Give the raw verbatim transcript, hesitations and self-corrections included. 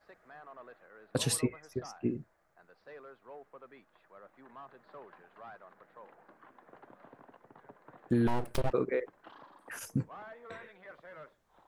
अच्छा सी सी and the sailors row for the beach where a few mounted soldiers ride on patrol. Look, okay. Why are you landing here, sailors?